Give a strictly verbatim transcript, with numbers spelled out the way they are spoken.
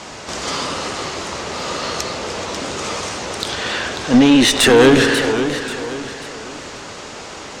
And these two